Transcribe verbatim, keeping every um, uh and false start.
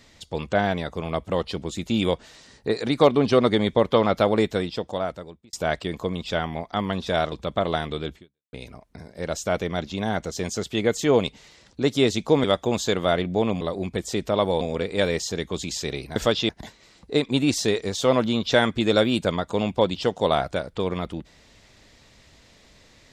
spontanea, con un approccio positivo. Eh, ricordo un giorno che mi portò una tavoletta di cioccolata col pistacchio e incominciammo a mangiarla parlando del più e del meno. Eh, era stata emarginata senza spiegazioni. Le chiesi come va a conservare il buon umore un pezzetto alla volta e ad essere così serena. E, e mi disse, sono gli inciampi della vita, ma con un po' di cioccolata torna tutto.